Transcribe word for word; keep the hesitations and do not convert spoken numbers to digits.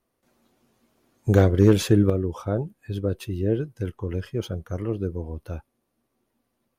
Gabriel Silva Luján es bachiller del Colegio San Carlos de Bogotá.